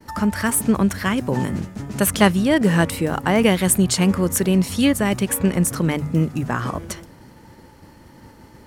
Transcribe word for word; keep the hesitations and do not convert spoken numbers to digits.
Kontrasten und Reibungen. Das Klavier gehört für Olga Resnitschenko zu den vielseitigsten Instrumenten überhaupt.